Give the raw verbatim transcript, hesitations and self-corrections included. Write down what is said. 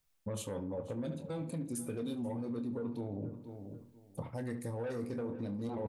ما شاء الله. طب ما انت ممكن تستغل الموهبة دي برضو في حاجة كهواية كده وتنميها